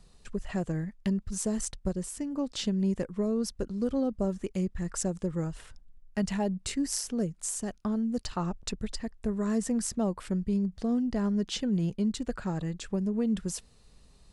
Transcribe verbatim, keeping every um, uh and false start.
with heather and possessed but a single chimney that rose but little above the apex of the roof, and had two slates set on the top to protect the rising smoke from being blown down the chimney into the cottage when the wind was